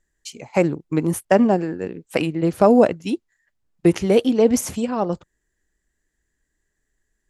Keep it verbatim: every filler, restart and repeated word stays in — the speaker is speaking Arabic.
ماشي، حلو، بنستنى ال- ف- اللي يفوق دي بتلاقي لابس فيها على طول.